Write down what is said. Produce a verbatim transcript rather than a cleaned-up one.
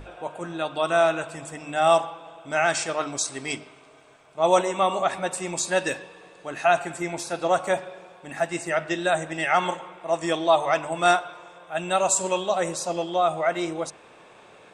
وكل ضلالة في النار. معاشر المسلمين، روى الإمام أحمد في مسنده والحاكم في مستدركه من حديث عبد الله بن عمرو رضي الله عنهما أن رسول الله صلى الله عليه وسلم